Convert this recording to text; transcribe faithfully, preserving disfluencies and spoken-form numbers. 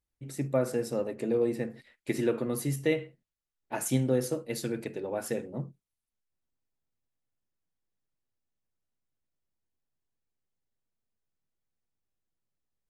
sí pasa eso, de que luego dicen que si lo conociste haciendo eso, es obvio que te lo va a hacer, ¿no?